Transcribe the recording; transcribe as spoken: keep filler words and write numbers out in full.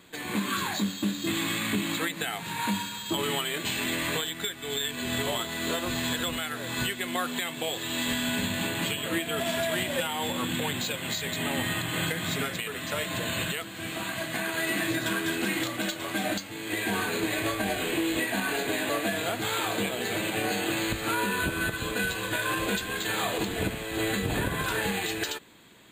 three thousand. Oh, we want an inch? Well, you could go with inch if you want. It don't matter. You can mark down both. So you're either three thou or point seven six millimeters. Okay, so that's pretty tight then. Yep.